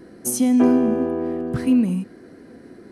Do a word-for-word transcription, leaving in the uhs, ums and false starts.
Sienne primée.